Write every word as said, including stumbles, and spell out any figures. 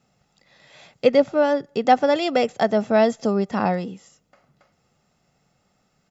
It differ it definitely makes a difference to retirees